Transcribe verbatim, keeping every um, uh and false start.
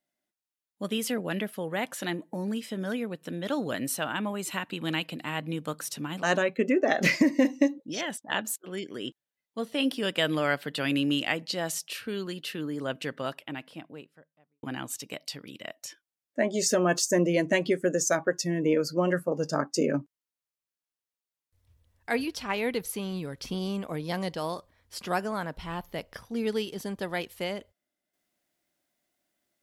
Well, these are wonderful recs, and I'm only familiar with the middle one, so I'm always happy when I can add new books to my library. Glad I could do that. Yes, absolutely. Well, thank you again, Laura, for joining me. I just truly, truly loved your book, and I can't wait for everyone else to get to read it. Thank you so much, Cindy, and thank you for this opportunity. It was wonderful to talk to you. Are you tired of seeing your teen or young adult struggle on a path that clearly isn't the right fit?